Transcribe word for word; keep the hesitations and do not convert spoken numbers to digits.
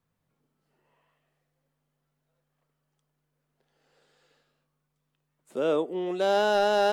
فأولئك